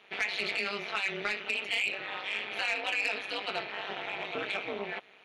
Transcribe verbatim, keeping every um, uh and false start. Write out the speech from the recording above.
Prestige Girls Home Rugby team. So what have you got in store for them? I've got a couple of